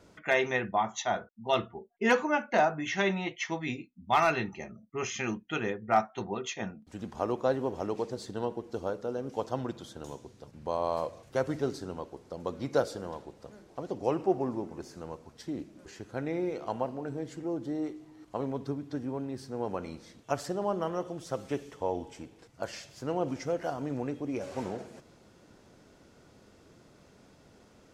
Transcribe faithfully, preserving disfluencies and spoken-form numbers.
ক্রাইমের বাদশার গল্প। এরকম একটা বিষয় নিয়ে ছবি বানালেন কেন? প্রশ্নের উত্তরে ব্রাত্য বলছেন, যদি ভালো কাজ বা ভালো কথা সিনেমা করতে হয় তাহলে আমি কথামৃত সিনেমা করতাম, বা ক্যাপিটাল সিনেমা করতাম, বা গীতা সিনেমা করতাম। আমি তো গল্প বলবো বলে সিনেমা করছি। সেখানে আমার মনে হয়েছিল যে আমি মধ্যবিত্ত জীবন নিয়ে সিনেমা বানিয়েছি, আর সিনেমার নানা রকম সাবজেক্ট হওয়া উচিত। আর সিনেমা বিষয়টা আমি মনে করি এখনো